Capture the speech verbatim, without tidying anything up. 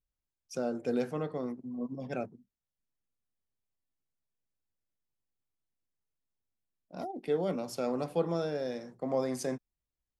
O sea, el teléfono con no es gratis. Ah, qué bueno. O sea, una forma de, como de incentivar.